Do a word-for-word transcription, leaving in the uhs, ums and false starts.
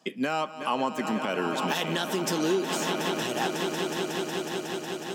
No, I want the competitors. I had nothing to lose.